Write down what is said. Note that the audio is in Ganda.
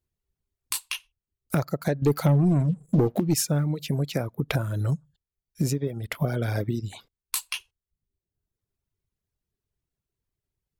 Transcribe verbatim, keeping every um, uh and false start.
Akakadde kamu bw'okubisaamu kimu kyakutaano ziba emitwalo abiri.